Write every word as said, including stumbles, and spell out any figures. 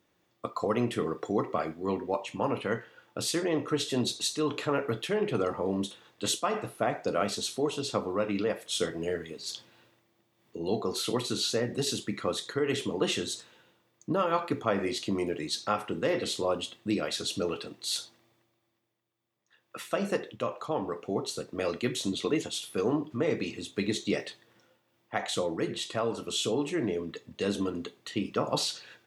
According to a report by World Watch Monitor, Assyrian Christians still cannot return to their homes despite the fact that ISIS forces have already left certain areas. Local sources said this is because Kurdish militias now occupy these communities after they dislodged the ISIS militants. Faith It dot com reports that Mel Gibson's latest film may be his biggest yet. Hacksaw Ridge tells of a soldier named Desmond T. Doss